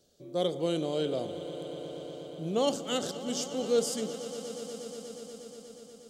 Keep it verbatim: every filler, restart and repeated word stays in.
Darg boyn oilam. Noch acht Mishpuches sind